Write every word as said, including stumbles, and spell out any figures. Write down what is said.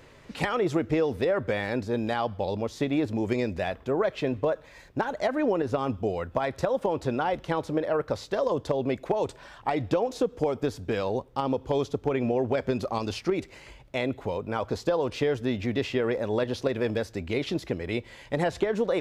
Counties repealed their bans, and now Baltimore City is moving in that direction. But not everyone is on board. By telephone tonight, Councilman Eric Costello told me, quote, "I don't support this bill. I'm opposed to putting more weapons on the street," end quote. Now, Costello chairs the Judiciary and Legislative Investigations Committee and has scheduled a